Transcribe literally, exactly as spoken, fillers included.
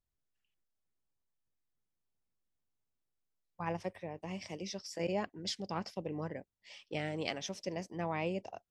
وعلى فكرة ده هيخليه شخصية مش متعاطفة بالمرة. يعني أنا شفت الناس نوعية